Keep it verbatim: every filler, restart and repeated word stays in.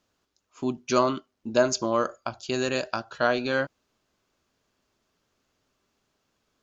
Fu John Densmore a chiedere a Krieger